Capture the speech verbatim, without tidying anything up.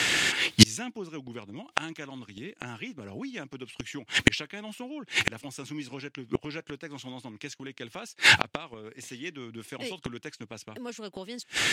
Ils imposeraient au gouvernement un calendrier, un rythme. Alors oui, il y a un peu d'obstruction, mais chacun dans son rôle. Et la France insoumise rejette le, rejette le texte dans son ensemble. Qu'est-ce que vous voulez qu'elle fasse, à part euh, essayer de, de faire en sorte que le texte ne passe pas ? Moi, je voudrais qu'on revienne.